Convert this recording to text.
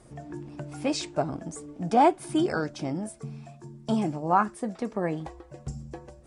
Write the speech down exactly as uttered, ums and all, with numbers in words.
fish bones, dead sea urchins, and lots of debris.